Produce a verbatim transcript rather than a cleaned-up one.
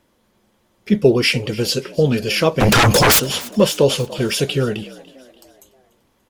People wishing to visit only the shopping concourses must also clear security.